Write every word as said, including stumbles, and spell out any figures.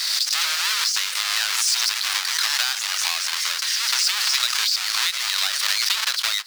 You're in real estate, and yeah, it seems like you've overcome that in a positive way. So it seems to be like there's some grit in your life, and I think that's why you're